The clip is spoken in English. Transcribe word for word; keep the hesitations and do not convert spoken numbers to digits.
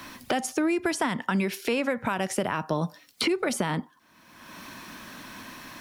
That's three percent on your favorite products at Apple, two percent